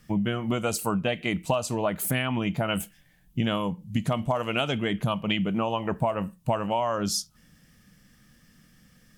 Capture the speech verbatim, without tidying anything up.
who've been with us for a decade plus, who are like family, kind of, you know, become part of another great company, but no longer part of part of ours.